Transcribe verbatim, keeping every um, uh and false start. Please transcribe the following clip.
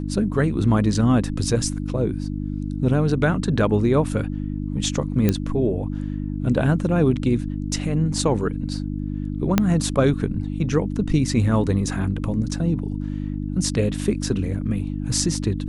So great was my desire to possess the clothes that I was about to double the offer, which struck me as poor, and add that I would give ten sovereigns. But when I had spoken, he dropped the piece he held in his hand upon the table, and stared fixedly at me, assisted